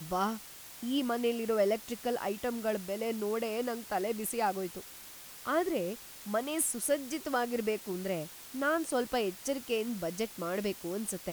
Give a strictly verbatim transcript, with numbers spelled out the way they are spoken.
ವಾಹ್! ಈ ಮನೆಲಿರೋ ಎಲೆಕ್ಟ್ರಿಕಲ್ ಐಟಮ್‌ಗಳ್ ಬೆಲೆ ನೋಡೇ ನಂಗ್ ತಲೆಬಿಸಿ ಆಗೋಯ್ತು. ಆದ್ರೆ ಮನೆ ಸುಸಜ್ಜಿತ್ವಾಗಿರ್ಬೇಕೂಂದ್ರೆ ನಾನ್ ಸ್ವಲ್ಪ ಎಚ್ಚರಿಕೆಯಿಂದ್ ಬಜೆಟ್ ಮಾಡ್ಬೇಕು ಅನ್ಸತ್ತೆ.